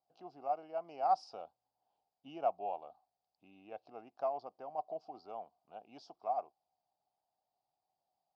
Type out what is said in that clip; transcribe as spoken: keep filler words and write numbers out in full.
Aqui o Vilar ele ameaça ir à bola e aquilo ali causa até uma confusão, né? Isso, claro,